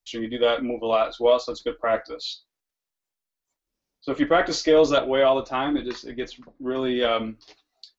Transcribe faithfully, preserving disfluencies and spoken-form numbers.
So you do that and move a lot as well, so it's good practice. So if you practice scales that way all the time, it just it gets really um,